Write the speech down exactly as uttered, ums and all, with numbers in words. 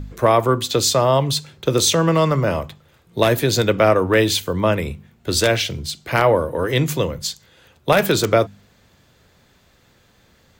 Proverbs to Psalms to the Sermon on the Mount, life isn't about a race for money, possessions, power, or influence. Life is about